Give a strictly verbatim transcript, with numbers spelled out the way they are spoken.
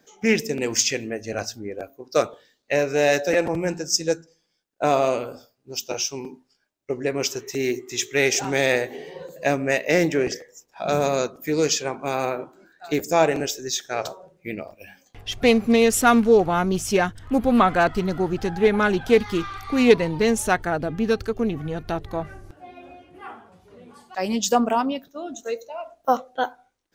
Shpirtin e ushqen me gjëra të mira, kupton? Edhe ato janë momente të cilat ë uh, ndoshta shumë problemi është të ti ti shprehësh me me enjoy, uh, të fillosh uh, iftarin është diçka hynore. Shpendme e Sambova misija mu pomagati неговите две мали керки, кои еден ден сакаа да бидат како нивниот татко. Ka jeni çdo mbrëmje këtu, çdo iftar? Po, po.